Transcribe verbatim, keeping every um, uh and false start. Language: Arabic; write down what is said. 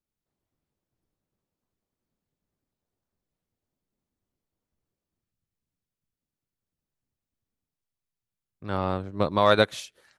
آه، ما ما وعدكش.